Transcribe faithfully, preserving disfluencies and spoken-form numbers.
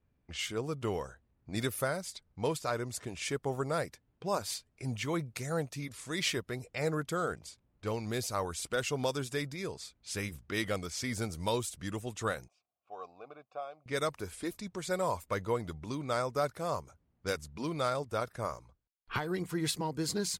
Shill Adore. Need it fast? Most items can ship overnight. Plus, enjoy guaranteed free shipping and returns. Don't miss our special Mother's Day deals. Save big on the season's most beautiful trends. For a limited time, get up to fifty percent off by going to Blue Nile dot com. That's Blue Nile dot com. Hiring for your small business?